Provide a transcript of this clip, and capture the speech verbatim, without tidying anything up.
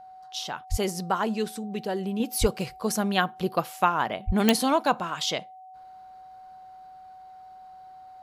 Se sbaglio subito all'inizio, che cosa mi applico a fare? Non ne sono capace.